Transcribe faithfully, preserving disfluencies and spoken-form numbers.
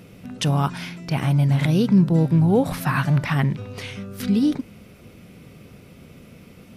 Traktor, der einen Regenbogen hochfahren kann. Fliegen